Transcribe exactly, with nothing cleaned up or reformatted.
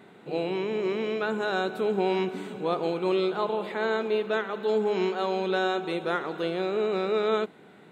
أمهاتهم وأولو الأرحام بعضهم أولى ببعض